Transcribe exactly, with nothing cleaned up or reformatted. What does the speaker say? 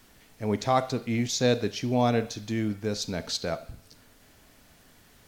And we talked to, you said that you wanted to do this next step.